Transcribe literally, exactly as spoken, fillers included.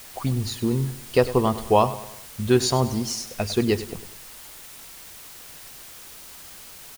Quinsoun quatre-vingt-trois deux cent dix à Solliès-Pont